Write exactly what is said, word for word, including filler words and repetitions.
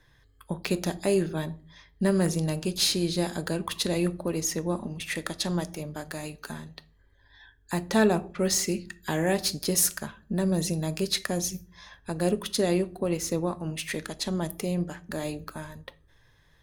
Oketa Ivan n'amazina g'ekishaija agarikukirayo kukoresibwa omu kicweka ky'amatemba ga Uganda. Atala Prosy Arach Jessica n'amazina g'ekikazi agarikukirayo kukoresibwa omu kicweka ky'amatemba ga Uganda.